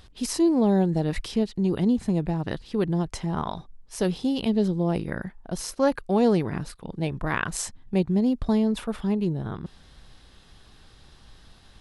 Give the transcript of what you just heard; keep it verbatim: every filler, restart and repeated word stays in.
He soon learned that if Kit knew anything about it, he would not tell. So he and his lawyer, a slick, oily rascal named Brass, made many plans for finding them.